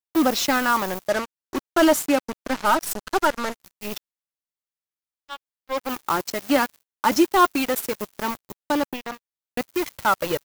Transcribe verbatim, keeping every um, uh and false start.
वर्षाणाम् अनन्तरम् उत्पलस्य पुत्रः सुखवर्मन् आचर्य अजितापीडस्य पुत्रम् उत्पलपीडं प्रत्यष्ठापयत्।